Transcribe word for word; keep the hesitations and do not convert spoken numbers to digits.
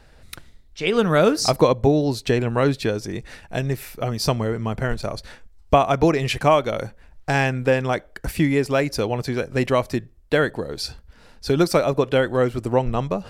Jalen Rose? I've got a Bulls Jalen Rose jersey, and if I mean somewhere in my parents' house, but I bought it in Chicago, and then like a few years later, one or two, they drafted Derrick Rose. So it looks like I've got Derrick Rose with the wrong number.